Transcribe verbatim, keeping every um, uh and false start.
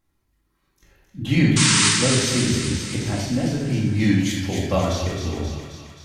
Due to its low seasons, it has never been used for basketball.